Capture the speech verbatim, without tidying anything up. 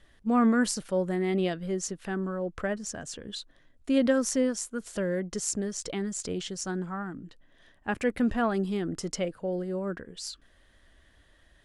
more merciful than any of his ephemeral predecessors. Theodosius the Third dismissed Anastasius unharmed, after compelling him to take holy orders.